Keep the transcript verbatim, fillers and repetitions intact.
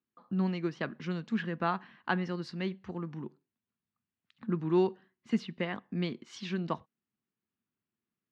non négociable. Je ne toucherai pas à mes heures de sommeil pour le boulot. Le boulot, c'est super, mais si je ne dors